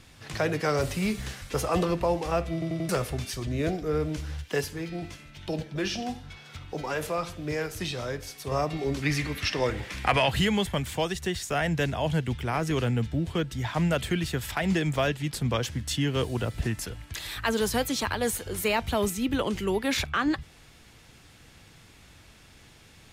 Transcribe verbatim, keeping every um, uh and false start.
Keine Garantie, dass andere Baumarten besser funktionieren. Ähm, deswegen bunt mischen, um einfach mehr Sicherheit zu haben und Risiko zu streuen. Aber auch hier muss man vorsichtig sein, denn auch eine Douglasie oder eine Buche, die haben natürliche Feinde im Wald, wie zum Beispiel Tiere oder Pilze. Also das hört sich ja alles sehr plausibel und logisch an.